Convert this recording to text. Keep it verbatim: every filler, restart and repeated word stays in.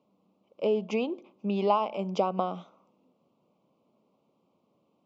Adriene Mila and Jamar